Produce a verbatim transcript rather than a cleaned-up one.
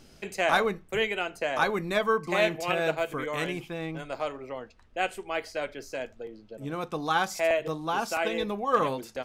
Ted. I would putting it on Ted. I would never blame Ted, Ted the H U D for to be orange, anything. And the H U D was orange. That's what Mike Stout just said, ladies and gentlemen. You know what? The last, Ted the last thing in the world.